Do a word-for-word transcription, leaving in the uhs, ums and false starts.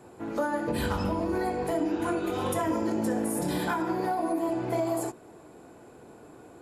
But I won't let them break it down to dust. I know that there's